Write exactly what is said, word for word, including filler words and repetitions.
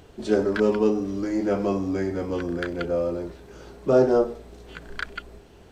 Jennifer Molina, Molina, Molina, darling. Bye now.